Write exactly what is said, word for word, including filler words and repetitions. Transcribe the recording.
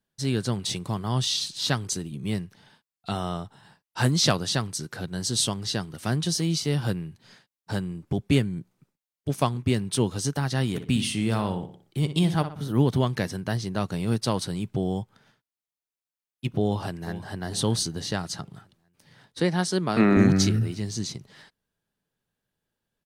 是一个这种情况，然后巷子里面呃很小的巷子可能是双向的，反正就是一些很很不便不方便做，可是大家也必须要，因为因为它如果突然改成单行道，可能会造成一波一波很难很难收拾的下场啊，所以它是蛮无解的一件事情。